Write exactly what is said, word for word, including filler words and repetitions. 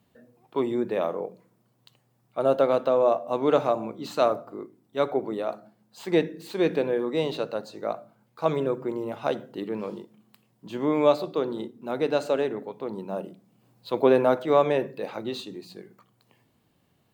というであろう。あなた方はアブラハム、イサーク、ヤコブやすべての預言者たちが神の国に入っているのに、自分は外に投げ出されることになり、そこで泣きわめいて歯ぎしりする。